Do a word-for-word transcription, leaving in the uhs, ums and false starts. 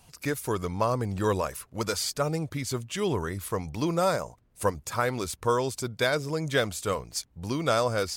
Gift for the mom in your life with a stunning piece of jewelry from Blue Nile. From timeless pearls to dazzling gemstones, Blue Nile has